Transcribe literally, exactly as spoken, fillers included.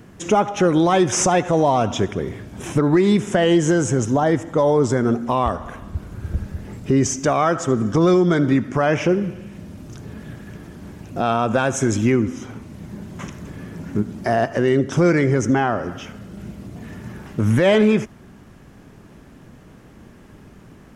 Structured life psychologically. Three phases. His life goes in an arc. He starts with gloom and depression. Uh, that's his youth, uh, including his marriage. Then he